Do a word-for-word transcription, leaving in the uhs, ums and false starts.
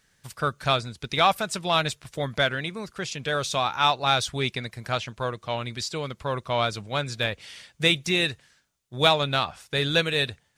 of Kirk Cousins, but the offensive line has performed better. And even with Christian Darrisaw out last week in the concussion protocol, and he was still in the protocol as of Wednesday, they did well enough. They limited